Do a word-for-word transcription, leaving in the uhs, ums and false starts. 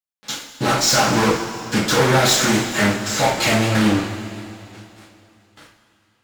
Lakeside Road, Victoria Street and Fort Canning Lane.